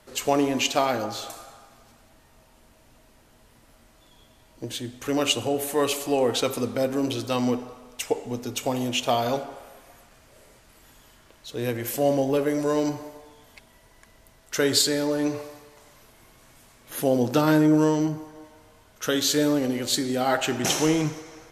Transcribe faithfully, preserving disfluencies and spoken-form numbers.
twenty inch tiles. You can see pretty much the whole first floor, except for the bedrooms, is done with tw with the twenty inch tile. So you have your formal living room, tray ceiling, formal dining room, tray ceiling, and you can see the arch in between.